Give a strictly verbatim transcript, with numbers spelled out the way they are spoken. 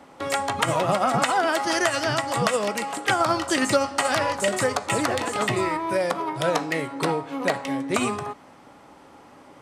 धने को तकदीम